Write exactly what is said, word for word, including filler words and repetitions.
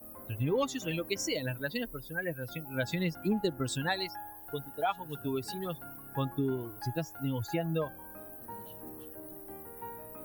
los negocios o en lo que sea, las relaciones personales, relaciones interpersonales, con tu trabajo, con tus vecinos, con tu, si estás negociando